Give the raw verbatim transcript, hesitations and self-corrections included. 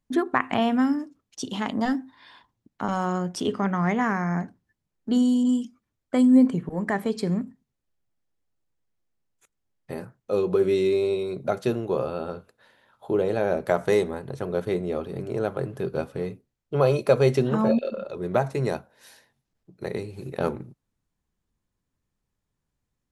Trước bạn em á, chị Hạnh á, ờ, chị có nói là đi Tây Nguyên thì phải uống cà phê trứng. Thế à? Ừ, bởi vì đặc trưng của khu đấy là cà phê mà nó trồng cà phê nhiều thì anh nghĩ là vẫn thử cà phê, nhưng mà anh nghĩ cà phê trứng nó phải Không, ở, ở miền Bắc chứ nhở. Đấy. ừm,